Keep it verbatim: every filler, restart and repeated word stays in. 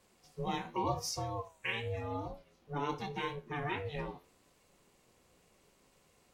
were also annual rather than perennial.